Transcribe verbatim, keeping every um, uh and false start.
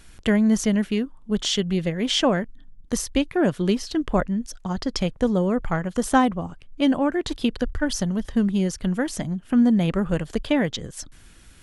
During this interview, which should be very short, the speaker of least importance ought to take the lower part of the sidewalk in order to keep the person with whom he is conversing from the neighborhood of the carriages.